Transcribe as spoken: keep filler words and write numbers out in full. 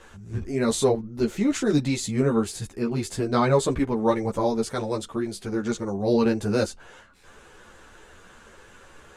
You know, so the future of the D C universe, at least to, now I know some people are running with all this kind of lends credence to they're just going to roll it into this.